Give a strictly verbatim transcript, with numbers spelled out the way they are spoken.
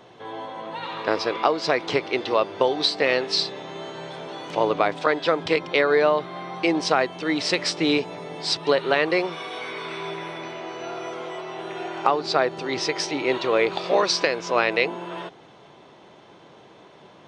That's an outside kick into a bow stance, followed by front jump kick, aerial, inside three sixty, split landing. Outside three sixty into a horse stance landing.